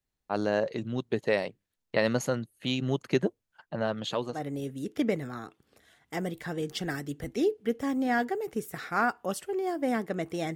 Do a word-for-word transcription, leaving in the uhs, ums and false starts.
على المود بتاعي. يعني مثلا في مود كده انا مش عاوز اسمع. වරණේ වී තිබෙනවා. ඇමරිකාවේ ජනාධිපති බ්‍රිතාන්‍ය ආගමැති සහ ඕස්ට්‍රේලියාවේ ආගමැති